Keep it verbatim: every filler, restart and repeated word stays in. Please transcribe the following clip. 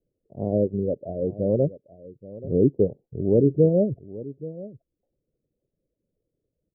I opened up Arizona. Arizona. Rachel, what is going on? What is going on?